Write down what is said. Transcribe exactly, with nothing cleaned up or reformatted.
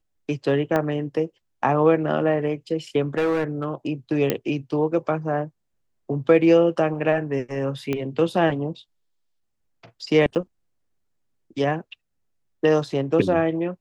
históricamente ha gobernado la derecha y siempre gobernó y, tuviera- y tuvo que pasar un periodo tan grande de doscientos años, ¿cierto? Ya, de doscientos Sí. años